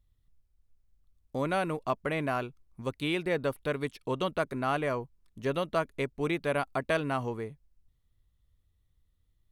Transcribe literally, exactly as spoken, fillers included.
ਉਨ੍ਹਾਂ ਨੂੰ ਆਪਣੇ ਨਾਲ ਵਕੀਲ ਦੇ ਦਫ਼ਤਰ ਵਿੱਚ ਉਦੋਂ ਤੱਕ ਨਾ ਲਿਆਓ, ਜਦੋਂ ਤੱਕ ਇਹ ਪੂਰੀ ਤਰ੍ਹਾਂ ਅਟਲ ਨਾ ਹੋਵੇ।